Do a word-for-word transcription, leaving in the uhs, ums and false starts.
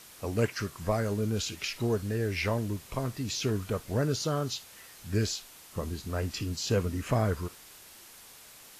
Electric violinist extraordinaire Jean-Luc Ponty served up Renaissance, this from his nineteen seventy-five